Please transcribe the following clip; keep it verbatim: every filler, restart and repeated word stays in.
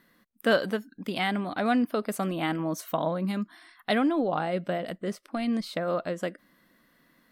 The, the the animal, I want to focus on the animals following him. I don't know why, but at this point in the show, I was like,